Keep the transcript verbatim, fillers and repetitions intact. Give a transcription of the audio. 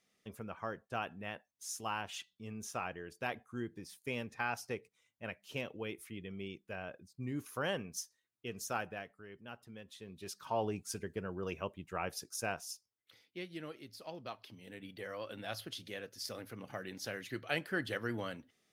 from the heart dot net slash insiders. That group is fantastic, and I can't wait for you to meet the new friends inside that group, not to mention just colleagues that are going to really help you drive success. Yeah, you know, it's all about community, Daryl, and that's what you get at the Selling from the Heart Insiders group. I encourage everyone,